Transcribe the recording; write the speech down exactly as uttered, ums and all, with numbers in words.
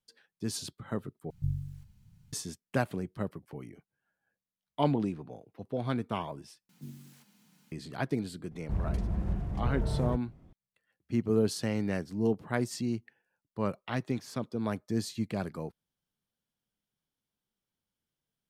this is perfect for you. This is definitely perfect for you. Unbelievable. For four hundred dollars. I think this is a good damn price. I heard some people are saying that it's a little pricey, but I think something like this, you got to go.